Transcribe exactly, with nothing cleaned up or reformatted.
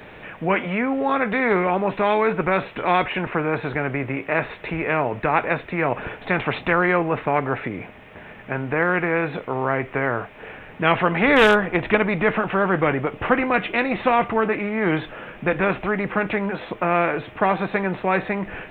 What you want to do, almost always the best option for this is going to be the S T L. .stl stands for stereolithography. And there it is right there. Now from here, it's going to be different for everybody, but pretty much any software that you use that does three D printing, uh, processing and slicing,